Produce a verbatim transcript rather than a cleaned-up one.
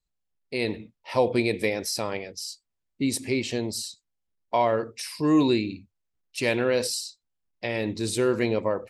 in helping advance science. These patients are truly generous and deserving of our